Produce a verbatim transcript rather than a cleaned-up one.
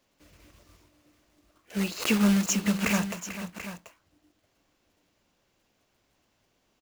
Ну ебаный тебе брат, брат, брат.